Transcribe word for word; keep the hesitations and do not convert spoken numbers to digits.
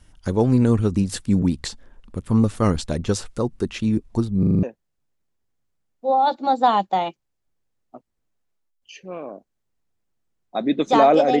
I've only known her these few weeks, but from the first I just felt that she was... बहुत मजा आता है। अच्छा, अभी तो फिलहाल